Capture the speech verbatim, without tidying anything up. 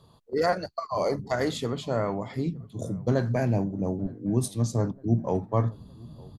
يعني اه انت عايش يا باشا وحيد، وخد بالك بقى لو لو وسط مثلا جروب او بارت،